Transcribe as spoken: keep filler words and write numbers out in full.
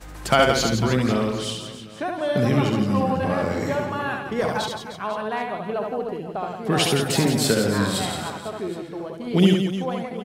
Titus and bring those. And he was removed by Verse thirteen says, when you